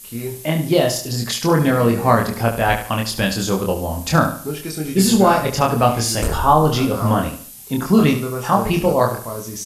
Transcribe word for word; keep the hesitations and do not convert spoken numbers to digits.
Que... And yes, it is extraordinarily hard to cut back on expenses over the long term. This is why I talk about the psychology of money, including how people are